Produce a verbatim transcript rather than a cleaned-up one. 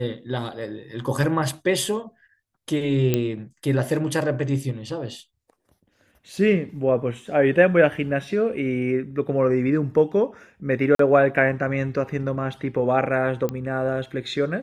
eh, la- el, el coger más peso que, que el hacer muchas repeticiones, ¿sabes? Sí, buah, pues a ver, yo también voy al gimnasio y lo- como lo divido un poco, me tiro igual el calentamiento haciendo más tipo barras, dominadas, flexiones